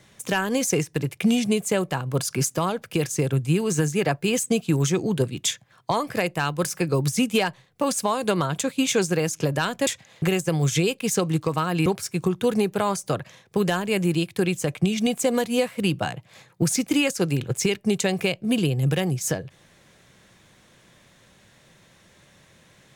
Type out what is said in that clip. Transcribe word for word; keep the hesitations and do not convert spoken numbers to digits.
Strani se izpred knjižnice v Taborski stolp, kjer se je rodil, zazira pesnik Jože Udovič. Onkraj taborskega obzidja pa v svojo domačo hišo zre skladatelj. Gre za može, ki so oblikovali evropski kulturni prostor, poudarja direktorica knjižnice Marija Hribar. Vsi trije so delo Cerkničanke Milene Braniselj.